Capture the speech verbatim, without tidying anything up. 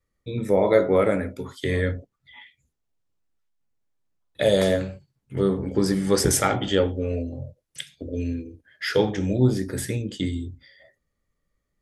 em voga agora, né? Porque, é, eu- inclusive, você sabe de algum, algum show de música, assim, que